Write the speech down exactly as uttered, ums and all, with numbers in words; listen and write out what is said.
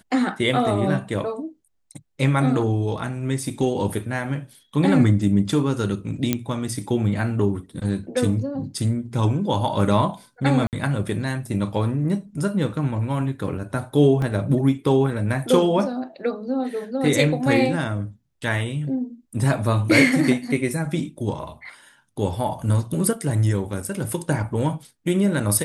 À, Thì em thấy ờ, là kiểu đúng. em ăn Ừ, đồ ăn Mexico ở Việt Nam ấy, có nghĩa là ừ, mình thì mình chưa bao giờ được đi qua Mexico mình ăn đồ ờ, đúng chính rồi. chính thống của họ ở đó, nhưng mà Ừ, mình ăn ở Việt Nam thì nó có nhất rất nhiều các món ngon như kiểu là taco hay là burrito hay là nacho đúng ấy. rồi, đúng rồi, đúng rồi, Thì chị em cũng thấy mê. là cái Ừ. dạ vâng đấy, thì cái cái cái gia vị của của họ nó cũng rất là nhiều và rất là phức tạp đúng không? Tuy nhiên là nó sẽ